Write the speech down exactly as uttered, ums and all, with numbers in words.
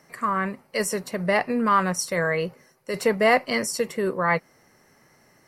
Bachkan is a Tibetan monastery. The Tibet Institute writes